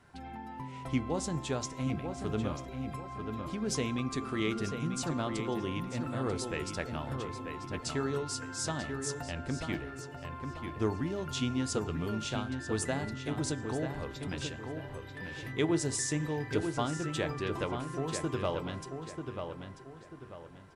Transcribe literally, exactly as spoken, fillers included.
He wasn't just aiming wasn't for the moon. For the moon. He was aiming to create an insurmountable lead in aerospace technology, materials, science, and computing. The real genius of the moonshot was that it was a goalpost mission. It was a single, defined objective that would force the development